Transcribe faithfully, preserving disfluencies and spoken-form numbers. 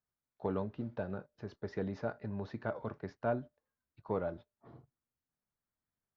Colón Quintana se especializa en música orquestal y coral.